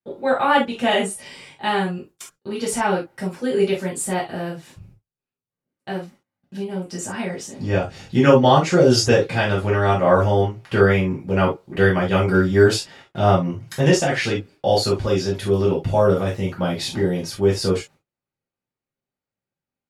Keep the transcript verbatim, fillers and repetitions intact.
we're odd because um, we just have a completely different set of of you know desires. And yeah, you know, mantras that kind of went around our home during when I during my younger years, um, and this actually also plays into a little part of I think my experience with social